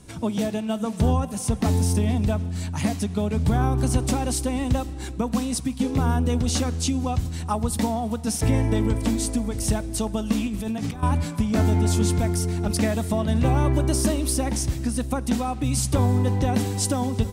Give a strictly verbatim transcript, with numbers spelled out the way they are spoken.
Oh, yet another war that's about to stand up. I had to go to ground cause I tried to stand up, but when you speak your mind they will shut you up. I was born with the skin they refuse to accept or believe in a God the other disrespects. I'm scared to fall in love with the same sex, cause if I do I'll be stoned to death, stoned to death.